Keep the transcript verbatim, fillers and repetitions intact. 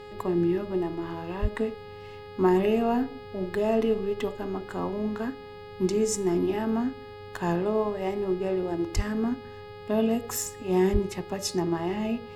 kwa mihogo na maharagwe. Malewa, ugali huitwa kama kaunga, ndizi na nyama, kaloo yaani ugali wa mtama, Rolex yaani chapati na mayai.